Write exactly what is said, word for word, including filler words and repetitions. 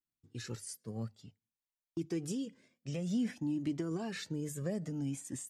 і жорстокі. І тоді для їхньої бідолашної зведеної сестри